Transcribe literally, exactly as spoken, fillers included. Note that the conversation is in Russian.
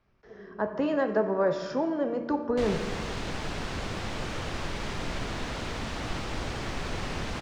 А ты иногда бываешь шумным и тупым.